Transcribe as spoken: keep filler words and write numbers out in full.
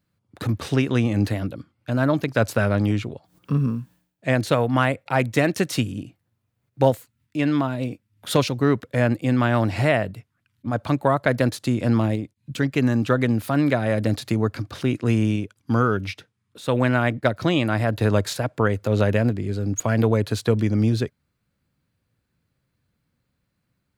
completely in tandem. And I don't think that's that unusual. Mm-hmm. And so my identity, both in my social group and in my own head, my punk rock identity and my drinking and drugging fun guy identity were completely merged. So when I got clean, I had to like separate those identities and find a way to still be the music.